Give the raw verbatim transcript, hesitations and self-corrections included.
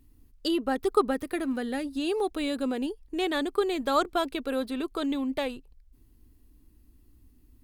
ఈ బతుకు బతకడం వల్ల ఏం ఉపయోగమని నేననుకునే దౌర్భాగ్యపు రోజులు కొన్ని ఉంటాయి.